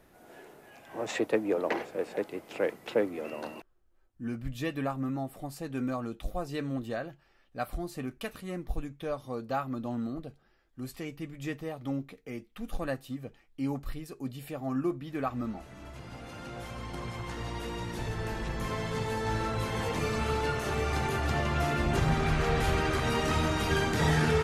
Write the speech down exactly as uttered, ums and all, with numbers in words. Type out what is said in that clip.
Oh, c'était violent, c'était très, très violent. Le budget de l'armement français demeure le troisième mondial. La France est le quatrième producteur d'armes dans le monde. L'austérité budgétaire donc est toute relative et aux prises aux différents lobbies de l'armement.